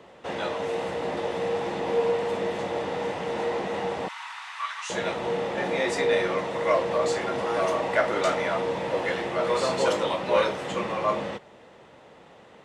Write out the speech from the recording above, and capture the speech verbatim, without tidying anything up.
No. Siinä ei, ei siinä ei ollut rautaa siinä tota, käpylän ja kokelin välissä. Voidaan muistella tuolla, sun ollaan